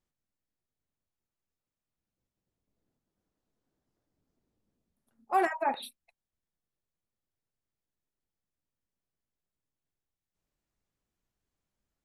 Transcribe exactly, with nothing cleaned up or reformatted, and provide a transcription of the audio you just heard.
Oh la vache!